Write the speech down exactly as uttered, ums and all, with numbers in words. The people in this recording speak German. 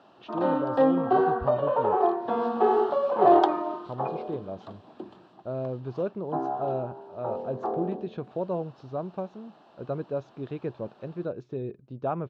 stehende Versionen wurden parodiert. Ja, kann man so stehen lassen. Äh, wir sollten uns äh, äh, als politische Forderung zusammenfassen, äh, damit das geregelt wird. Entweder ist die, die Dame